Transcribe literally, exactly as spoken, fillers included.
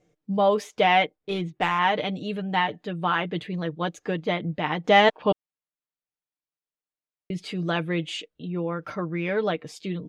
most debt is bad, and even that divide between like what's good debt and bad debt, quote, is to leverage your career like a student